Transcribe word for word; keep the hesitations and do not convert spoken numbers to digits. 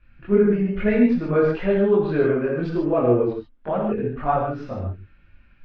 It would have been plain to the most casual observer that Mister Waller was fond and proud of his son.